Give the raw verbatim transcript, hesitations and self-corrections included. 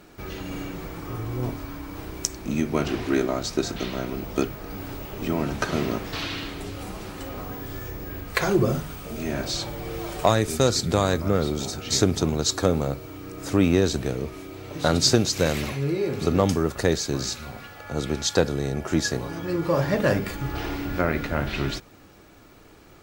What? You won't have realised this at the moment, but you're in a coma. Coma? Yes. I first diagnosed symptomless coma three years ago, and since then, the number of cases has been steadily increasing. I haven't even got a headache. Very characteristic.